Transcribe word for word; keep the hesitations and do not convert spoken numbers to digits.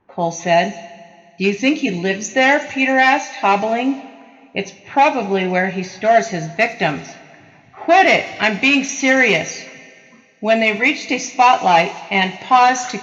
Cole said. Do you think he lives there? Peter asked, hobbling. It's probably where he stores his victims. Quit it! I'm being serious. When they reached a spotlight and paused to